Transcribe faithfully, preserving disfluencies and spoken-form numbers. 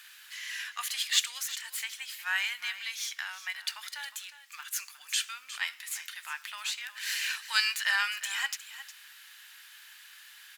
Auf dich gestoßen tatsächlich, weil nämlich äh, meine Tochter, die macht Synchronschwimmen, ein bisschen Privatplausch hier, und ähm, die hat...